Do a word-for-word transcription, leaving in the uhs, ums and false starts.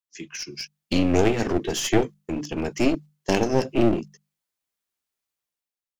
fixos i no hi ha rotació entre matí, tarda i nit.